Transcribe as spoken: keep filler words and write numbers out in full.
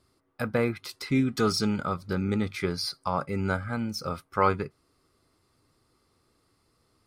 About two dozen of the miniatures are in the hands of private collectors.